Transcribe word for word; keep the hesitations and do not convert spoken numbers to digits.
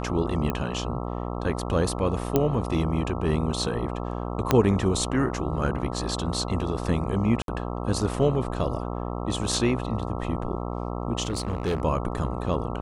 actual immutation takes place by the form of the immuter being received according to a spiritual mode of existence into the thing immuted, as the form of colour is received into the pupil, which does not thereby become coloured.